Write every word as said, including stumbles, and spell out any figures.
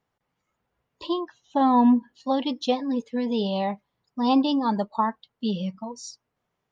Pink foam floated gently through the air, landing on the parked vehicles.